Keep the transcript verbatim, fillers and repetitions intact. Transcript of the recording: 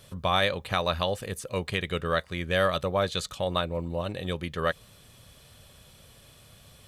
by Ocala Health, it's okay to go directly there. Otherwise, just call nine one one and you'll be direct.